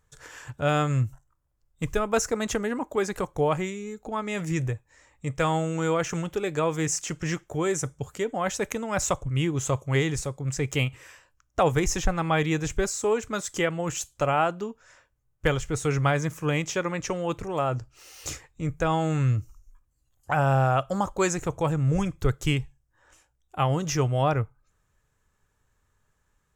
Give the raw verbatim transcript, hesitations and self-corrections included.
Um, então é basicamente a mesma coisa que ocorre com a minha vida. Então eu acho muito legal ver esse tipo de coisa, porque mostra que não é só comigo, só com ele, só com não sei quem. Talvez seja na maioria das pessoas, mas o que é mostrado pelas pessoas mais influentes geralmente é um outro lado. Então, uh, uma coisa que ocorre muito aqui, aonde eu moro,